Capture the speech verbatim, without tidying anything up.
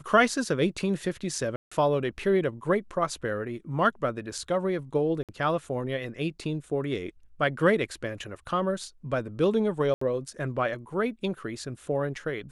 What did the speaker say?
The crisis of eighteen fifty-seven followed a period of great prosperity marked by the discovery of gold in California in eighteen forty-eight, by great expansion of commerce, by the building of railroads, and by a great increase in foreign trade.